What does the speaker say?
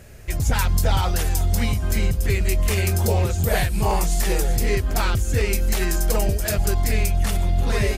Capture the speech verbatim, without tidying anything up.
Top dollar, we deep in the game, call us rap monsters, hip hop saviors. Don't ever think you can play.